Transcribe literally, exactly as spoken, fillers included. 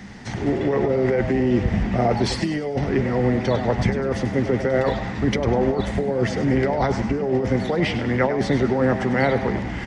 Whether that be uh, the steel, you know, when you talk about tariffs and things like that, when you talk about workforce, I mean, it all has to deal with inflation. I mean, all these things are going up dramatically.